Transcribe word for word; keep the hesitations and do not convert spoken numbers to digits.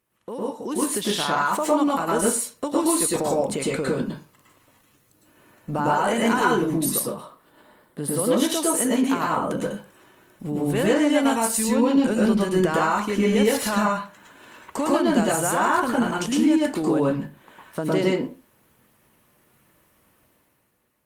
Ruste schafer nog alles Russe kroopje kun. Bal en Aalhuster, besonders in die Aarde, wo viele Generationen unter den Tag gelebt haben, können da Sachen an Lied gehen, von denen